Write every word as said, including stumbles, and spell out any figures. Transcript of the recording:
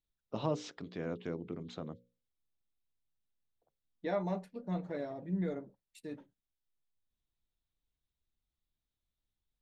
Daha az sıkıntı yaratıyor bu durum sana. Ya mantıklı kanka ya. Bilmiyorum. İşte